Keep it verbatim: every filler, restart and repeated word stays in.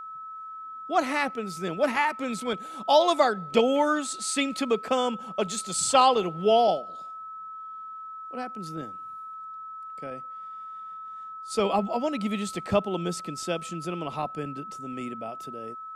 What happens then? What happens when all of our doors seem to become a, just a solid wall? What happens then? Okay. So I, I want to give you just a couple of misconceptions, and I'm going to hop into to the meat about today.